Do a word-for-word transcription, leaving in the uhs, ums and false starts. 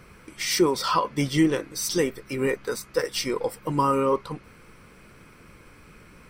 It shows how vigilant the slaves erected the statue of Amarillo to